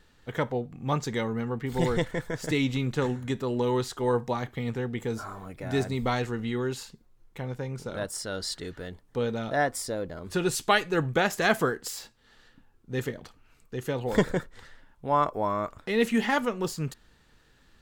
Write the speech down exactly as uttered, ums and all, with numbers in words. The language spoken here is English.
a couple months ago. Remember, people were staging to get the lowest score of Black Panther because oh my God. Disney buys reviewers, kind of thing. So that's so stupid. But uh, that's so dumb. So despite their best efforts, they failed. They failed horribly. Wah wah. And if you haven't listened,